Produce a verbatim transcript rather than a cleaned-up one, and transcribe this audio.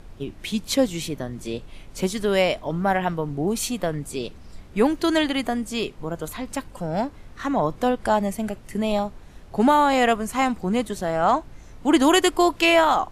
비춰주시던지 제주도에 엄마를 한번 모시던지 용돈을 드리던지 뭐라도 살짝쿵 하면 어떨까 하는 생각 드네요. 고마워요 여러분. 사연 보내주세요. 우리 노래 듣고 올게요.